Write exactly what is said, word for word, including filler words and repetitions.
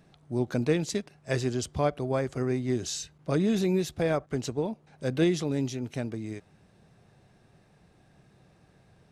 will condense it as it is piped away for reuse. By using this power principle, a diesel engine can be used.